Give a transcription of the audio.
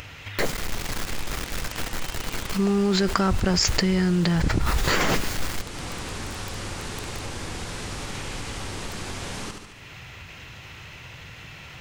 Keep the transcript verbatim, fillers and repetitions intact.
Музыка про стендап.